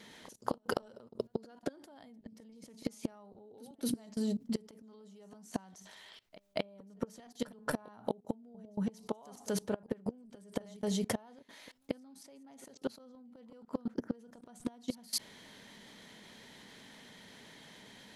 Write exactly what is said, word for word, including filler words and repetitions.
usar tanto a inteligência artificial ou outros métodos de, de tecnologia avançados é, no processo de educar ou como respostas para perguntas e tarefas de casa, eu não sei mais se as pessoas vão perder a capacidade de raciocínio.